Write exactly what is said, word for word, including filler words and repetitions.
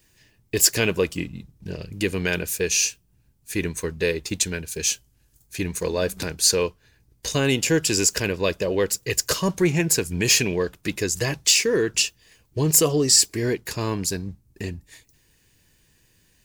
it's kind of like you uh, give a man a fish, feed him for a day, teach a man to fish, feed him for a lifetime. So planting churches is kind of like that, where it's it's comprehensive mission work, because that church, once the Holy Spirit comes and and